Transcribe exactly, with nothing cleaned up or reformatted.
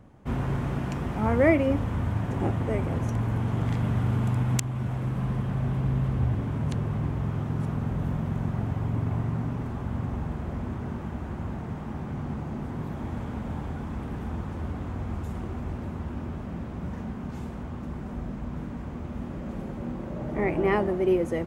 Alrighty. Oh, there it goes. Alright, now the video is over.